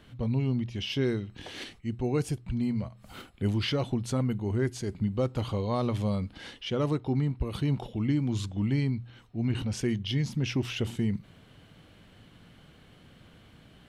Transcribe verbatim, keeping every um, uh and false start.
בנוי ומתיישב, היא פורצת פנימה, לבושה חולצה מגוהצת, מבט החרה לבן, שעליו רקומים פרחים כחולים וסגולים, ומכנסי ג'ינס משופשפים.